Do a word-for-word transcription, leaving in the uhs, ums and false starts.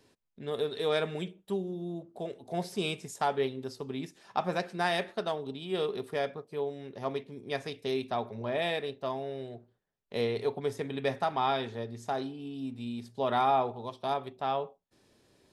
Não, Eu, eu era muito con- consciente, sabe, ainda sobre isso. Apesar que na época da Hungria, eu, foi a época que eu realmente me aceitei tal como era, então é, eu comecei a me libertar mais, né, de sair, de explorar o que eu gostava e tal.